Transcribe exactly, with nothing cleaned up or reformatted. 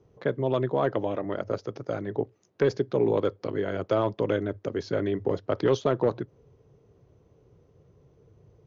että me ollaan niin kuin aika varmoja tästä, että tämä niin kuin, testit on luotettavia ja tämä on todennettavissa ja niin poispäin. Että jossain kohti